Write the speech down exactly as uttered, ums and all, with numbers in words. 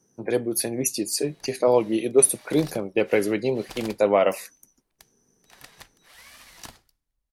Требуются инвестиции, технологии и доступ к рынкам для производимых ими товаров.